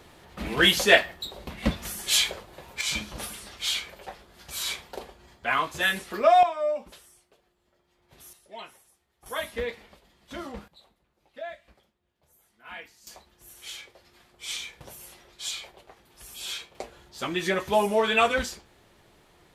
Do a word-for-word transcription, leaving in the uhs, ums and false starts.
Reset. Bounce and flow. One. Right kick. Two. Kick. Nice. Somebody's going to flow more than others.